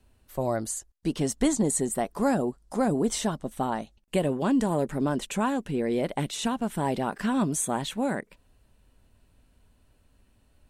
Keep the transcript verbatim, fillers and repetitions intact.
Forms. Because businesses that grow, grow with Shopify. Get a one dollar per month trial period at shopify.com slash work.